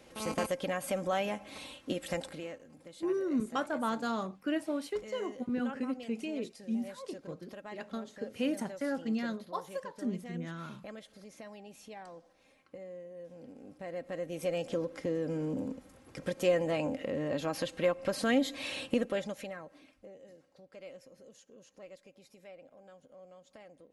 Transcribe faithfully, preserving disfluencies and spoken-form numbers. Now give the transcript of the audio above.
representados aqui na Assembleia e, portanto, queria deixar 음, essa, 맞아, 맞아. 그래서 실제로 보면 그게 되게 인상 깊거든. 약간 그 배 자체가 그냥 버스 같은 느낌이야. É uma exposição inicial para para dizerem aquilo que que pretendem as vossas preocupações e depois no final colocarei os, os colegas que aqui estiverem ou não ou não estando